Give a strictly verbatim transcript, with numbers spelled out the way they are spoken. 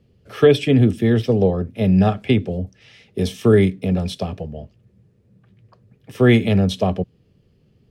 A Christian who fears the Lord and not people is free and unstoppable. Free and unstoppable.